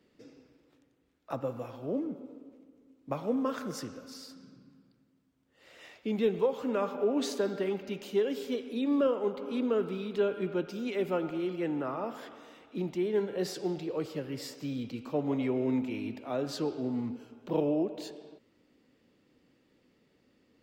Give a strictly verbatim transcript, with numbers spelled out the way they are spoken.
Aber warum? Warum machen sie das? In den Wochen nach Ostern denkt die Kirche immer und immer wieder über die Evangelien nach, in denen es um die Eucharistie, die Kommunion geht, also um Brot